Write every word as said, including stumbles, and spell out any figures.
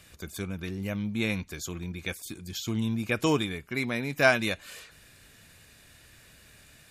protezione degli ambienti, sugli indicatori del clima in Italia.